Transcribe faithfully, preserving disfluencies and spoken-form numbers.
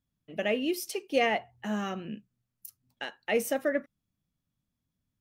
but I used to get, um, I suffered a